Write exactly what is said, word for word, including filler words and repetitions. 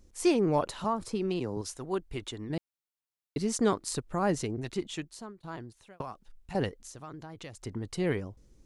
Seeing what hearty meals the wood pigeon made, it is not surprising that it should sometimes throw up pellets of undigested material.